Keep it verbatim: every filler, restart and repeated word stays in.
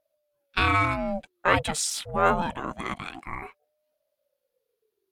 and I just swallowed all that anger.